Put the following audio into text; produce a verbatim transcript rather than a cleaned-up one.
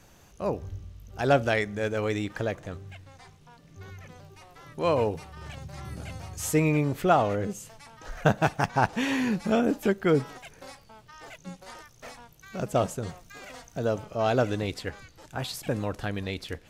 Oh, I love that, the, the way that you collect them. Whoa. Singing flowers. Oh, that's so good. That's awesome. I love, oh, I love the nature. I should spend more time in nature.